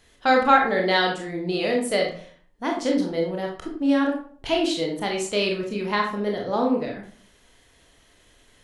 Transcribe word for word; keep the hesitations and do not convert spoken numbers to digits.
Her partner now drew near and said, "That gentleman would have put me out of patience had he stayed with you half a minute longer."